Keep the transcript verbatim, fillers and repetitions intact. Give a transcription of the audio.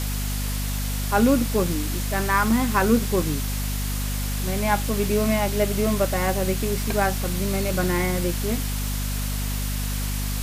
हलूद गोभी, इसका नाम है हलूद गोभी। मैंने आपको वीडियो में अगले वीडियो में बताया था, देखिए उसी बार सब्ज़ी मैंने बनाया है। देखिए